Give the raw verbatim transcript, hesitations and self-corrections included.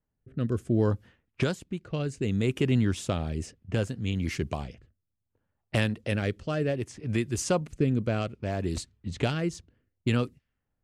Number four, just because they make it in your size doesn't mean you should buy it. And and I apply that. It's the, the sub thing about that is, is guys, you know,